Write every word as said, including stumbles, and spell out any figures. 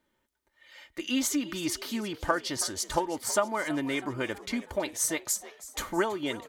The E C B's Q E purchases totaled somewhere in the neighborhood of two point six trillion